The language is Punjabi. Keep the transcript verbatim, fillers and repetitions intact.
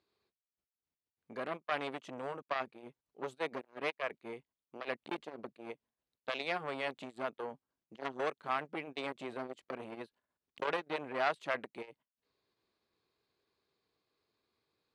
ਗਰਮ ਪਾਣੀ ਵਿੱਚ ਲੂਣ ਪਾ ਕੇ ਉਸਦੇ ਗਰਾਰੇ ਕਰਕੇ ਮਲੱਠੀ ਚੱਬ ਕੇ ਤਲੀਆਂ ਹੋਈਆਂ ਚੀਜ਼ਾਂ ਤੋਂ ਜਾਂ ਹੋਰ ਖਾਣ ਪੀਣ ਦੀਆਂ ਚੀਜ਼ਾਂ ਵਿੱਚ ਪਰਹੇਜ਼ ਥੋੜ੍ਹੇ ਦਿਨ ਰਿਆਜ਼ ਛੱਡ ਕੇ